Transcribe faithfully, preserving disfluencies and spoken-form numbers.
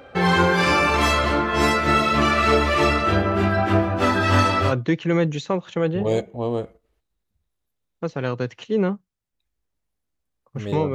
À deux kilomètres du centre, tu m'as dit? Ouais, ouais, ouais. Ah, ça a l'air d'être clean, hein. Mais Franchement, euh,